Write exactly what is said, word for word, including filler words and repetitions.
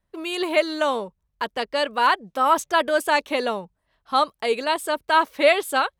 Mill हेललहुँ आ तकर बाद दसटा डोसा खेलहुँ। हम अगिला सप्ताह फेरसँ